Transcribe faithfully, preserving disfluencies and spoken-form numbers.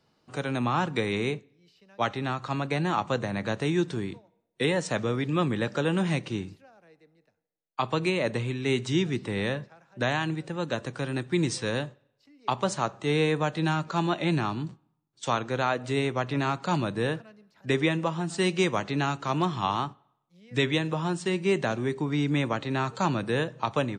කරන මාර්ගයේ වටිනාකම ගැන අප දැනගත යුතුයි. එය සැබවින්ම මිල කළ නොහැකි. අපගේ ඇදහිල්ලේ ජීවිතය දයාන්විතව ගත කරන පිණිස අප සත්‍යයේ වටිනාකම එනම් ස්වර්ග රාජ්‍යයේ වටිනාකමද දෙවියන් වහන්සේගේ වටිනාකම හා දෙවියන් වහන්සේගේ දරුවෙකු වීමේ වටිනාකමද අප